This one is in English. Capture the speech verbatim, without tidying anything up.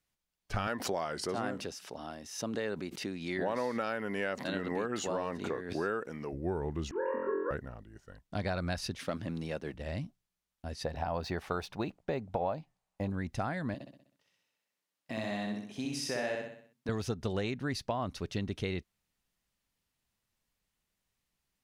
Time flies, doesn't Time it? Time just flies. Someday it'll be two years. one oh nine in the afternoon. Where is Ron years. Cook? Where in the world is right now, do you think? I got a message from him the other day. I said, how was your first week, big boy, in retirement? And he said there was a delayed response, which indicated